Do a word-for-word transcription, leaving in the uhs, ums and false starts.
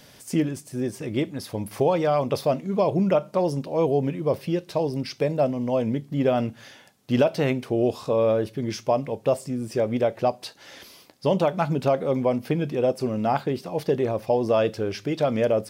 Ziel ist dieses Ergebnis vom Vorjahr und das waren über hunderttausend Euro mit über viertausend Spendern und neuen Mitgliedern. Die Latte hängt hoch. Ich bin gespannt, ob das dieses Jahr wieder klappt. Sonntagnachmittag irgendwann findet ihr dazu eine Nachricht auf der D H V-Seite. Später mehr dazu.